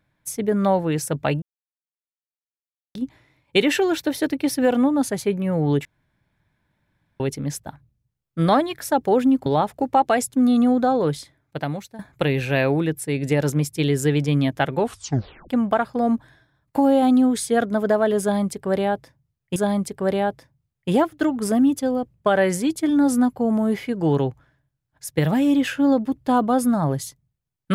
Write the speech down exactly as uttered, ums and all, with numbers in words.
себе новые сапоги и решила, что все таки сверну на соседнюю улочку в эти места. Но ни к сапожнику лавку попасть мне не удалось, потому что, проезжая улицы, где разместились заведения торговцев таким барахлом, кое они усердно выдавали за антиквариат и за антиквариат, я вдруг заметила поразительно знакомую фигуру. Сперва я решила, будто обозналась.